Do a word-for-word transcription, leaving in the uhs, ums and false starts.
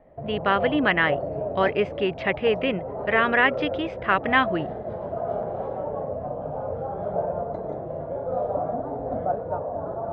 दीपावली मनाई और इसके छठे दिन रामराज्य की स्थापना हुई।